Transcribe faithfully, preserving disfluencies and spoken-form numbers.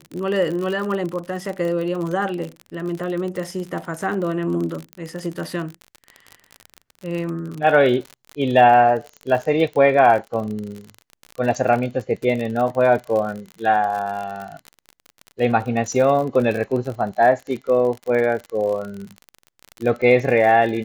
no le, no le damos la importancia que deberíamos darle. Lamentablemente así está pasando en el mundo esa situación. Eh, claro, y, y la, la serie juega con, con las herramientas que tiene, ¿no? Juega con la, la imaginación, con el recurso fantástico, juega con lo que es real y